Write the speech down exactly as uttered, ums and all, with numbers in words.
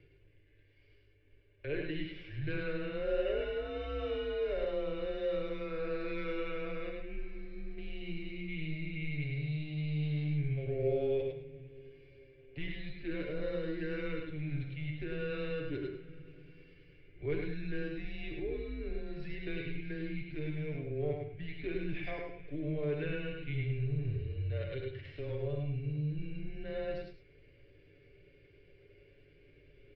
ألف لام ميم را. تلك آيات الكتاب والذي أنزل إليك من ربك الحق ولكن أكثر الناس